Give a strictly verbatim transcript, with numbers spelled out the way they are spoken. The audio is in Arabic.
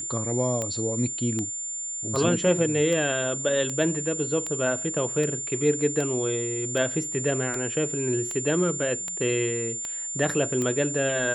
الكهرباء سبعمية كيلو والله انا ومسافات. شايف ان هي بقى البند ده بالظبط بقى فيه توفير كبير جدا، وبقى فيه استدامه. يعني انا شايف ان الاستدامه بقت آه، داخله في المجال ده